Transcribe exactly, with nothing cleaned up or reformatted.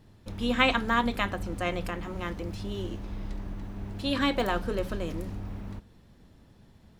พี่ให้อำนาจในการตัดสินใจในการทำงานเต็มที่พี่ให้ไปแล้วคือ reference